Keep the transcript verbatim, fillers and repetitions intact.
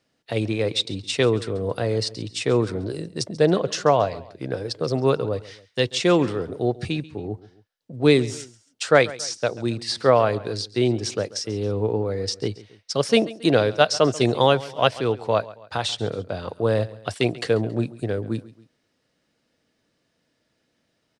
A D H D children or A S D children. They're not a tribe, you know, it doesn't work that way. They're children or people with traits that we describe as being dyslexia or, or A S D. So I think, you know, that's something I've, I feel quite passionate about, where I think um, we, you know, we,